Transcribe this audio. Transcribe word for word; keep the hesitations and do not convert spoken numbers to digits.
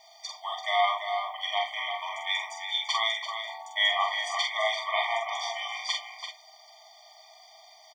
to work out when you're not feeling motivated to eat right. And I'll get some you guys, but I have no students.